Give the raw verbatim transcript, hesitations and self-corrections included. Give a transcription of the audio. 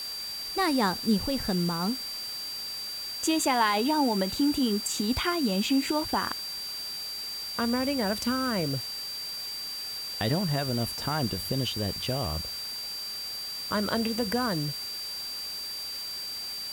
那样你会很忙。接下来让我们听听其他延伸说法。I'm running out of time. I don't have enough time to finish that job. I'm under the gun.